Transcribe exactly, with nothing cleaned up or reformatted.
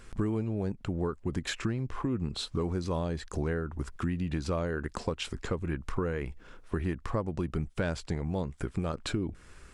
Bruin went to work with extreme prudence, though his eyes glared with greedy desire to clutch the coveted prey, for he had probably been fasting a month, if not two.